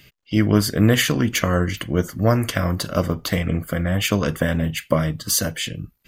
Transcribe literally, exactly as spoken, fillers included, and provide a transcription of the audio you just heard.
He was initially charged with one count of obtaining financial advantage by deception.